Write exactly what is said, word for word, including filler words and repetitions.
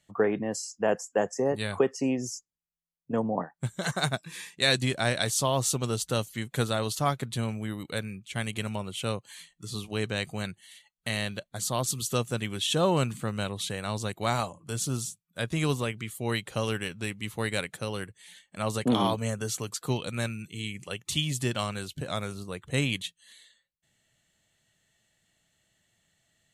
greatness. That's that's it. Yeah. Quitsies, no more. Yeah, dude. I, I saw some of the stuff because I was talking to him. We were and trying to get him on the show. This was way back when, and I saw some stuff that he was showing from Metal Shade. I was like, wow, this is. I think it was like before he colored it, the, before he got it colored, and I was like, mm-hmm. oh man, this looks cool. And then he like teased it on his on his like page.